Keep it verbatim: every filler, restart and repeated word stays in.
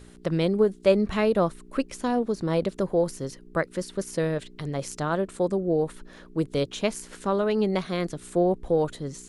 The men were then paid off, quick sail was made of the horses, breakfast was served, and they started for the wharf, with their chests following in the hands of four porters.